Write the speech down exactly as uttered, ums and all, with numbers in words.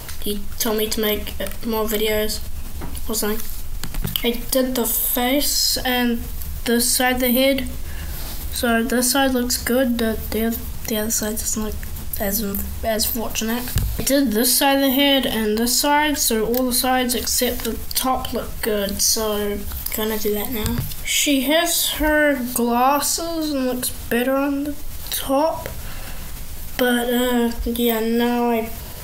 he told me to make more videos or something. I did the face and this side of the head. So this side looks good, the, the, other, the other side doesn't look as, as fortunate. I did this side of the head and this side, so all the sides except the top look good, so I'm gonna do that now. She has her glasses and looks better on the top, but uh, yeah, now I